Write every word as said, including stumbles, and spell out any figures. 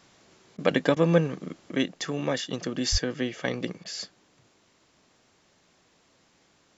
but the government read too much into these survey findings